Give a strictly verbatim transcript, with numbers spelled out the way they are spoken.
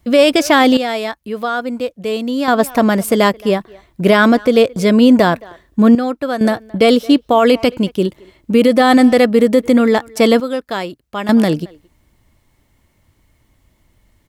വിവേകശാലിയായ യുവാവിന്റെ ദയനീയാവസ്ഥ മനസ്സിലാക്കിയ ഗ്രാമത്തിലെ ജമീന്ദാർ മുന്നോട്ടുവന്ന് ഡൽഹി പോളിടെക്നിക്കിൽ ബിരുദാനന്തര ബിരുദത്തിനുള്ള ചെലവുകൾക്കായി പണം നൽകി.